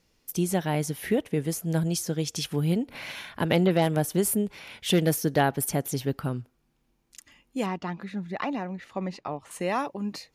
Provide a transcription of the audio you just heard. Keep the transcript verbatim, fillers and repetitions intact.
diese Reise führt. Wir wissen noch nicht so richtig, wohin. Am Ende werden wir es wissen. Schön, dass du da bist. Herzlich willkommen. Ja, danke schön für die Einladung. Ich freue mich auch sehr und